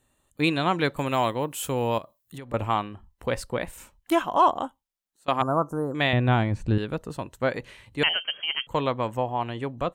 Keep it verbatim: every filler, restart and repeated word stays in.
Och innan han blev kommunalråd så jobbade han på S K F. Jaha. Så han har varit med i näringslivet och sånt. Jag kollar bara, vad har han jobbat